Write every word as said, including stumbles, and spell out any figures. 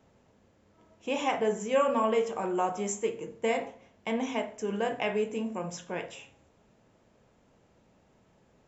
he had a zero knowledge on logistic then and had to learn everything from scratch